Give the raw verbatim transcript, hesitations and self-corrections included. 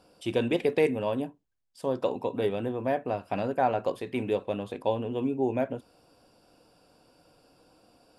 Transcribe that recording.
Chỉ cần biết cái tên của nó nhé, sau rồi cậu cậu đẩy vào Naver Map là khả năng rất cao là cậu sẽ tìm được, và nó sẽ có nó giống như Google Maps, nó